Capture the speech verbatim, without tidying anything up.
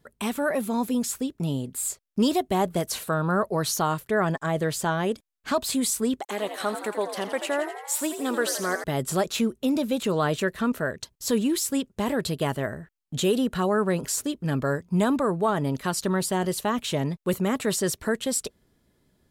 for ever-evolving sleep needs. Need a bed that's firmer or softer on either side? Helps you sleep at a comfortable temperature? Sleep Number Smart Beds let you individualize your comfort, so you sleep better together. J D Power ranks Sleep Number number one in customer satisfaction with mattresses purchased